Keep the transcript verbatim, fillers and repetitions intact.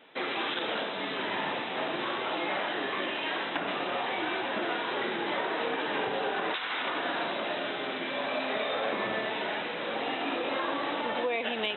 This is where he makes